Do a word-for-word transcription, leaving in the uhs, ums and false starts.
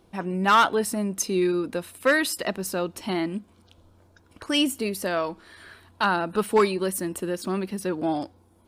have not listened to the first episode ten, please do so uh, before you listen to this one, because it won't